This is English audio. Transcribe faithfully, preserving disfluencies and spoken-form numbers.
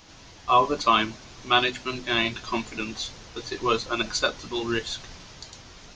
Over time, management gained confidence that it was an acceptable risk.